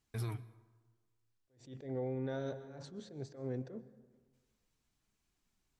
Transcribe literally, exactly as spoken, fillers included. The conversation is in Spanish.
Eso. Pues sí, tengo una Asus en este momento.